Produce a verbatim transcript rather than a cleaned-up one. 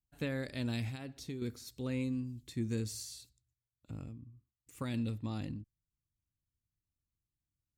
there and I had to explain to this um, friend of mine